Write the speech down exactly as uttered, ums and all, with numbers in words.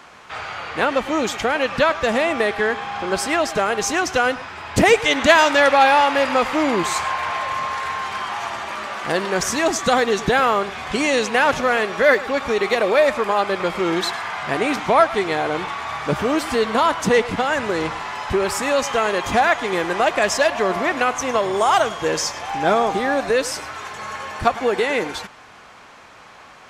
Now Mahfouz trying to duck the haymaker from Asilstein. Asilstein taken down there by Ahmed Mahfouz. And Asilstein is down. He is now trying very quickly to get away from Ahmed Mahfouz, and he's barking at him. Mahfouz did not take kindly to Asilstein attacking him. And like I said, George, we have not seen a lot of this no. here this couple of games.